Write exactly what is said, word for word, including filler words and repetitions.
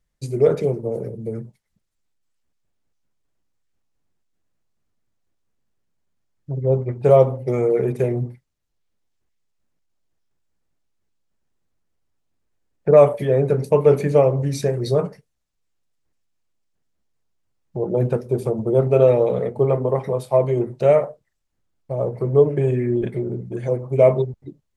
بس دلوقتي ولا ولا إيه؟ بجد بتلعب آه، ايه تاني؟ بتلعب في، يعني انت بتفضل فيفا عن بيس يعني صح؟ والله انت بتفهم بجد. انا كل ما اروح مع اصحابي وبتاع آه، كلهم بي... بيحبوا بيلعبوا